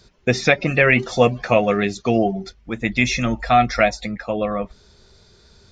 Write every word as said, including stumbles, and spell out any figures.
The secondary club colour is gold, with additional contrasting colour of